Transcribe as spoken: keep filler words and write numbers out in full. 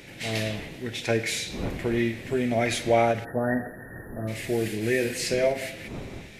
uh, which takes a pretty, pretty nice wide crank uh, for the lid itself.